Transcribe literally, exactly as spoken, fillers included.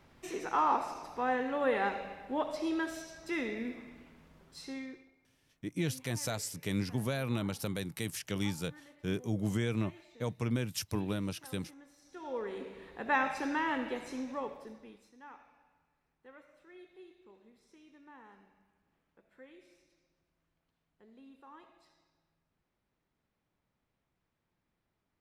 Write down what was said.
He is asked by a lawyer what he must do to... Este cansaço de quem nos governa, mas também de quem fiscaliza uh, o governo, é o primeiro dos problemas que temos. About a man getting robbed and beaten up. There are three people who see the man: a priest, a Levite,